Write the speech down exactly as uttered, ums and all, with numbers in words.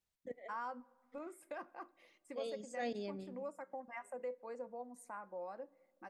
Se É você isso quiser, a gente aí, amiga. continua essa conversa depois. Eu vou almoçar agora,